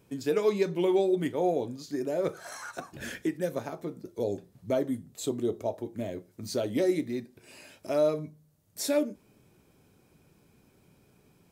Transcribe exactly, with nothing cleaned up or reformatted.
He said, oh, you blew all my horns, you know. It never happened. Well, maybe somebody will pop up now and say, yeah, you did. Um, so...